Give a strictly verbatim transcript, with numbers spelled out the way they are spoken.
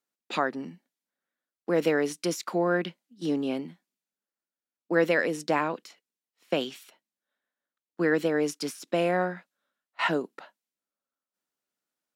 pardon. Where there is discord, union. Where there is doubt, faith. Where there is despair, hope.